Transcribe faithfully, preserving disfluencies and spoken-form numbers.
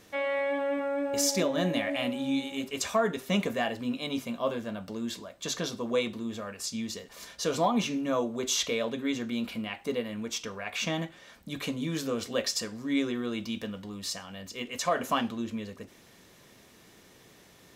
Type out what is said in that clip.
is still in there, and you, it, it's hard to think of that as being anything other than a blues lick, just because of the way blues artists use it. So as long as you know which scale degrees are being connected and in which direction, you can use those licks to really, really deepen the blues sound. And it's, it, it's hard to find blues music that